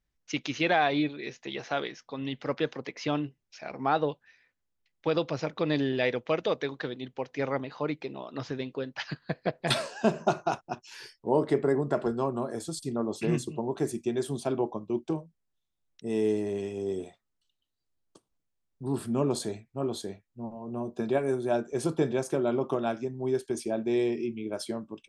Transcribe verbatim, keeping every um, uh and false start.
Si quisiera ir, este, ya sabes, con mi propia protección, o sea, armado, ¿puedo pasar con el aeropuerto o tengo que venir por tierra mejor y que no, no se den cuenta? Oh, qué pregunta. Pues no, no, eso sí no lo sé. Supongo que si tienes un salvoconducto, eh, uf, no lo sé, no lo sé. No, no tendría, o sea, eso tendrías que hablarlo con alguien muy especial de inmigración, porque